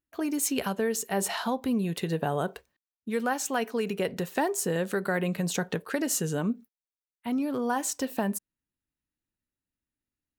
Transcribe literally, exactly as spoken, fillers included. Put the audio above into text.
likely to see others as helping you to develop, you're less likely to get defensive regarding constructive criticism, and you're less defensive